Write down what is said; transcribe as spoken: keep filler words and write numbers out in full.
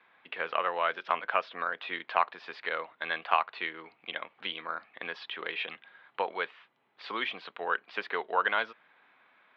because otherwise it's on the customer to talk to Cisco and then talk to, you know, VMware in this situation. But with solution support, Cisco organizes.